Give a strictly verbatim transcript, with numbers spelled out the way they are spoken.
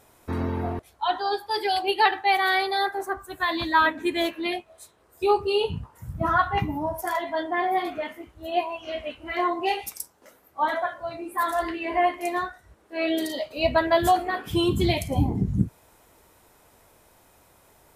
और दोस्तों जो भी घर पे आए ना तो सबसे पहले लाठी देख ले, क्योंकि यहाँ पे बहुत सारे बंदर हैं, जैसे कि ये है, ये दिख रहे होंगे। और अपन कोई भी सामान लिए रहते ना तो ये बंदर लोग ना खींच लेते हैं।